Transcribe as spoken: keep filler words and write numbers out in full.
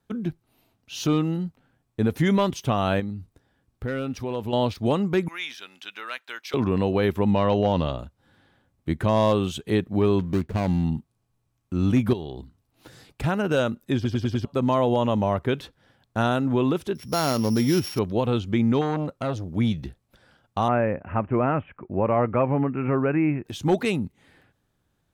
Soon, in a few months' time, parents will have lost one big reason to direct their children away from marijuana, because it will become legal. Canada is the marijuana market and will lift its ban on the use of what has been known as weed. I have to ask what our government is already smoking.